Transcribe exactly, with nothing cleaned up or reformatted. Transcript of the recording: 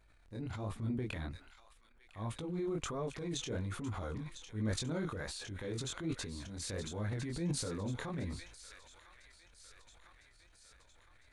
Then Halfman began. After we were twelve days' journey from home, we met an ogress who gave us greeting and said, "Why have you been so long coming?"